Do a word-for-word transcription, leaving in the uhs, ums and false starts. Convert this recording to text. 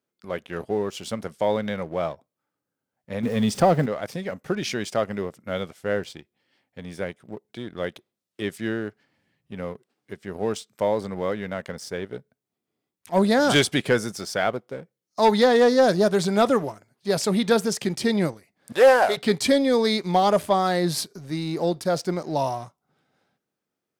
like your horse or something falling in a well. And and he's talking to, I think, I'm pretty sure he's talking to a, another Pharisee. And he's like, dude, like, if you're, you know, if your horse falls in a well, you're not going to save it? Oh, yeah. Just because it's a Sabbath day? Oh, yeah, yeah, yeah. Yeah, there's another one. Yeah, so he does this continually. Yeah. He continually modifies the Old Testament law